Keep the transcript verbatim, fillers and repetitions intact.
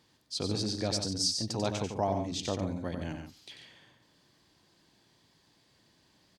So this is Augustin's intellectual problem he's struggling with right now.